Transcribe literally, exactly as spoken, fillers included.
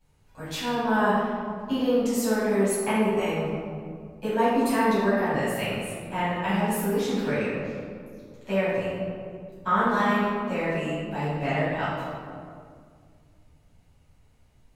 or trauma, eating disorders, anything, it might be time to work on those things. And I have a solution for you. Therapy. Online therapy by BetterHelp.